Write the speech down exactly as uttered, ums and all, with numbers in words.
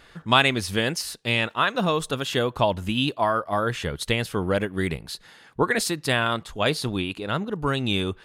My name is Vince, and I'm the host of a show called The R R Show. It stands for Reddit Readings. We're going to sit down twice a week, and I'm going to bring you